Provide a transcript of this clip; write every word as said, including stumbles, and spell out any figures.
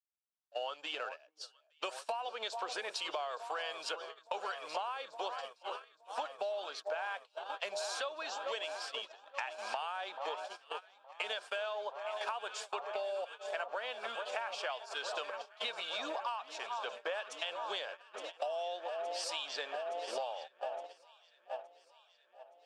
on the internet. The following is presented to you by our friends over at MyBookie. Football is back, and so is winning season at MyBookie. N F L, college football, and a brand new cash-out system give you options to bet and win all season long.